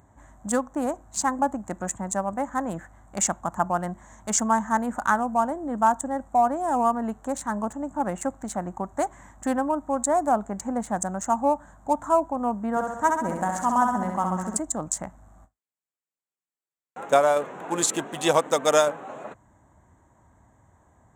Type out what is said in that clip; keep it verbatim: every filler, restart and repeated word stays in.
যোগ দিয়ে সাংবাদিকদের প্রশ্নের জবাবে হানিফ এসব কথা বলেন। এ সময় হানিফ আরও বলেন, নির্বাচনের পরে আওয়ামী লীগকে সাংগঠনিকভাবে শক্তিশালী করতে তৃণমূল পর্যায়ে দলকে ঢেলে সাজানো সহ কোথাও কোনো বিরোধ থাকলে তা সমাধানের কর্মসূচি চলছে। তারা পুলিশকে পিটিয়ে হত্যা করা